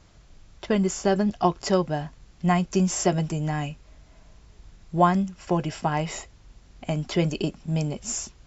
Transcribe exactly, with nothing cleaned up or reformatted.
twenty seven October nineteen seventy nine, one forty five and twenty eight minutes.